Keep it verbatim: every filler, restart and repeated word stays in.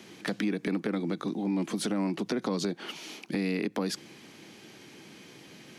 capire piano piano come, come funzionavano tutte le cose e, e poi